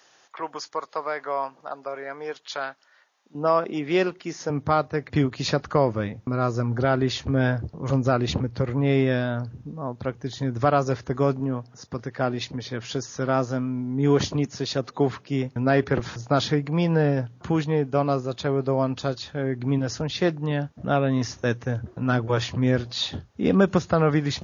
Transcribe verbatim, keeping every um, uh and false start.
klubu sportowego Andoria Mircze. No i wielki sympatyk piłki siatkowej. Razem graliśmy, urządzaliśmy turnieje, no praktycznie dwa razy w tygodniu spotykaliśmy się wszyscy razem, miłośnicy siatkówki. Najpierw z naszej gminy, później do nas zaczęły dołączać gminy sąsiednie, no ale niestety nagła śmierć i my postanowiliśmy